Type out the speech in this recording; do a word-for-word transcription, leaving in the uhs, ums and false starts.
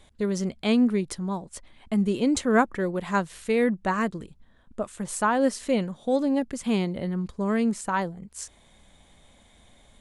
There was an angry tumult, and the interrupter would have fared badly, but for Silas Finn holding up his hand and imploring silence.